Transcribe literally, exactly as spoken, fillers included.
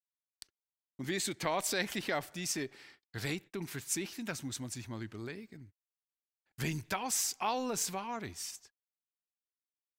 Und willst du tatsächlich auf diese Rettung verzichten? Das muss man sich mal überlegen. Wenn das alles wahr ist,